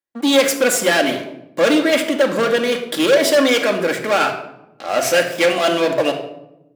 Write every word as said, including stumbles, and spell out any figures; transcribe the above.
दि express याने परिवेष्टितभोजने केशमेकं दृष्ट्वा असह्यम् अन्वभवम्।